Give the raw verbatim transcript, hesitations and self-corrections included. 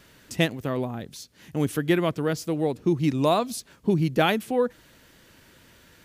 content with our lives. And we forget about the rest of the world, who he loves, who he died for.